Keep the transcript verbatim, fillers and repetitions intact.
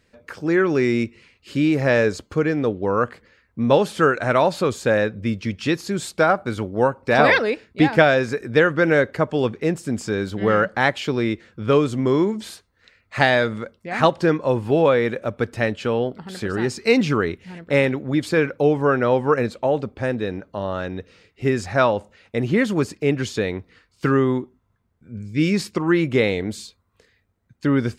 Clearly, he has put in the work. Mostert had also said the jiu-jitsu stuff is worked out. Clearly, yeah. Because there have been a couple of instances mm. where actually those moves have yeah. helped him avoid a potential one hundred percent serious injury. one hundred percent And we've said it over and over, and it's all dependent on his health. And here's what's interesting. Through these three games, through the